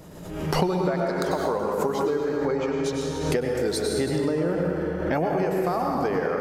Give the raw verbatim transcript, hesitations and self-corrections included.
Pulling back the cover on the first layer of equations, getting to this hidden layer, and what we have found there